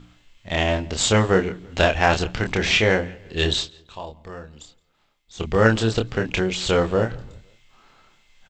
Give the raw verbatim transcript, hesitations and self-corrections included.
and the server that has a printer share is called Burns. So Burns is the printer server,